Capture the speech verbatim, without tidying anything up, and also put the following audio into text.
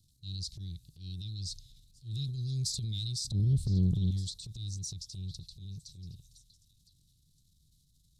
That is correct. Uh, that was so that belongs to Maddie Starr from the years two thousand sixteen to twenty twenty.